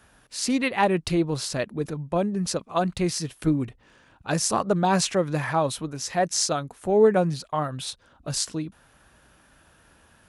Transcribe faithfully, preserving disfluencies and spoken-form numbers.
Seated at a table set with abundance of untasted food, I saw the master of the house with his head sunk forward on his arms, asleep.